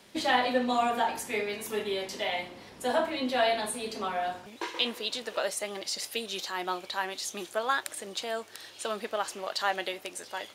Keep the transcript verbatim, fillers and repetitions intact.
Share even more of that experience with you today. So I hope you enjoy and I'll see you tomorrow. In Fiji they've got this thing and it's just Fiji time all the time. It just means relax and chill. So when people ask me what time I do things, it's like